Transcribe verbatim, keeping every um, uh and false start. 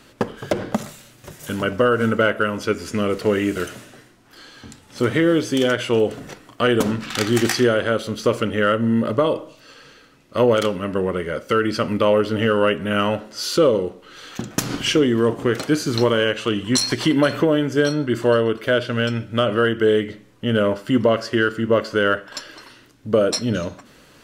And my bird in the background says it's not a toy either. So here's the actual item. As you can see, I have some stuff in here. I'm about, oh, I don't remember what I got, thirty something dollars in here right now. So, I'll show you real quick. This is what I actually used to keep my coins in before I would cash them in. Not very big, you know, a few bucks here, a few bucks there. But, you know,